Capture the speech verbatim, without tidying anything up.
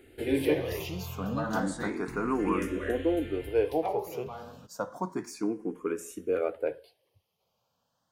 et que selon eux, indépendants devraient renforcer sa protection contre les cyberattaques.